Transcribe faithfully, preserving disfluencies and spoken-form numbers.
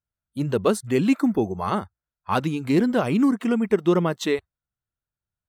இந்த பஸ் டெல்லிக்கும் போகுமா? அது இங்க இருந்து ஐநூறு கிலோமீட்டர் தூரமாச்சே.